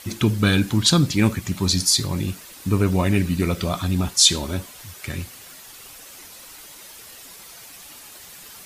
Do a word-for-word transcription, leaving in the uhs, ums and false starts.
il tuo bel pulsantino che ti posizioni dove vuoi nel video la tua animazione, ok?